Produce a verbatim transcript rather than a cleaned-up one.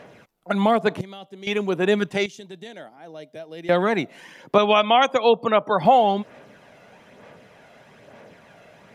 And Martha came out to meet him with an invitation to dinner. I like that lady already. But while Martha opened up her home,